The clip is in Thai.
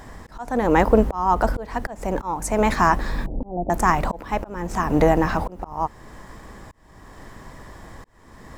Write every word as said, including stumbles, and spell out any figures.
ข้อเสนอไหมคุณปอก็คือถ้าเกิดเซ็นออกใช่ไหมคะเราจะจ่ายทบให้ประมาณสามเดือนนะคะคุณปอ